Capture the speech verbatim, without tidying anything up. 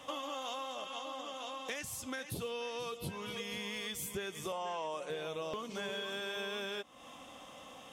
اسم تو تو لیست زائرانه.